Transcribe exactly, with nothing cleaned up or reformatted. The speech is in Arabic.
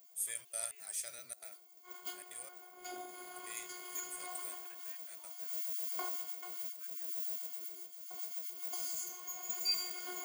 فين بقى عشان انا ايوه فين فين في اسبانيا